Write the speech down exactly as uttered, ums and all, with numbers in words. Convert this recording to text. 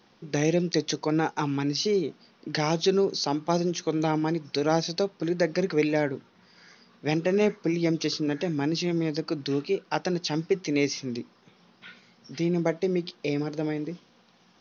ధైర్యం తెచ్చుకున్న ఆ మనిషి గాజును సంపాదించుకుందామని దురాశతో పులి దగ్గరికి వెళ్ళాడు. వెంటనే పులి ఏం చేసిందంటే మనిషి మీదకు దూకి అతన్ని చంపి తినేసింది. దీన్ని బట్టి మీకు ఏమర్థమైంది?